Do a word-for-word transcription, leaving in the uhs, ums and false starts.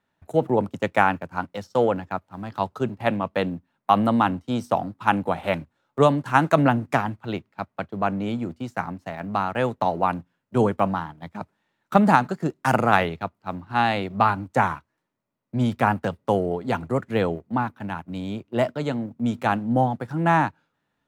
ควบรวมกิจการกับทาง Esso นะครับทำให้เขาขึ้นแท่นมาเป็นปั๊มน้ำมันที่ สองพัน กว่าแห่งรวมทั้งกำลังการผลิตครับปัจจุบันนี้อยู่ที่ สามแสน บาร์เรลต่อวันโดยประมาณนะครับคำถามก็คืออะไรครับทำให้บางจากมีการเติบโตอย่างรวดเร็วมากขนาดนี้และก็ยังมีการมองไปข้างหน้า